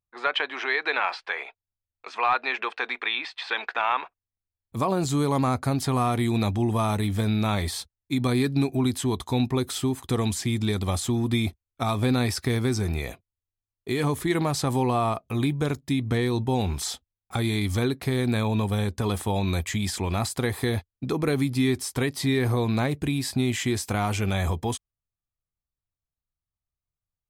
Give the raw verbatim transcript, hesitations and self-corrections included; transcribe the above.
Začať už o jedenástej. Zvládneš dovtedy prísť sem k nám? Valenzuela má kanceláriu na bulvári Van Nuys, iba jednu ulicu od komplexu, v ktorom sídlia dva súdy a venajské väzenie. Jeho firma sa volá Liberty Bail Bonds a jej veľké neonové telefónne číslo na streche dobre vidieť z tretieho najprísnejšie stráženého postu.